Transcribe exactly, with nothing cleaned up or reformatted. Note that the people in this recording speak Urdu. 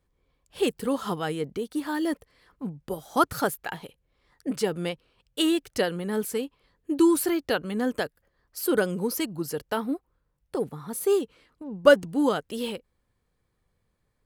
ہیتھرو ہوائی اڈے کی حالت بہت خستہ ہے۔ جب میں ایک ٹرمینل سے دوسرے ٹرمینل تک سرنگوں سے گزرتا ہوں تو وہاں سے بدبو آتی ہے۔